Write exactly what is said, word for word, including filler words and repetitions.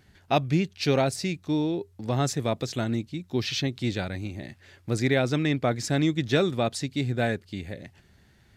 अब भी चौरासी को वहां से वापस लाने की कोशिशें की जा रही हैं। वज़ीर आज़म ने इन पाकिस्तानियों की जल्द वापसी की हिदायत की है।